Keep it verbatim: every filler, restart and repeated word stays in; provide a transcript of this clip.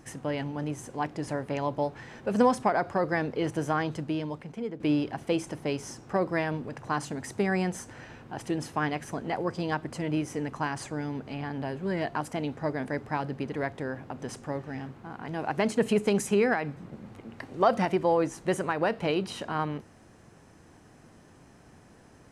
flexibility on when these electives are available. But for the most part, our program is designed to be and will continue to be a face-to-face program with classroom experience. Uh, students find excellent networking opportunities in the classroom, and uh, really an outstanding program. Very proud to be the director of this program. Uh, I know I've mentioned a few things here. I'd love to have people always visit my webpage. Um,